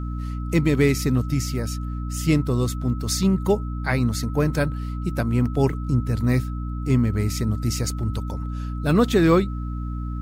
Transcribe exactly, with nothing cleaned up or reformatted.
M B S Noticias ciento dos punto cinco, ahí nos encuentran, y también por internet m b s noticias punto com. La noche de hoy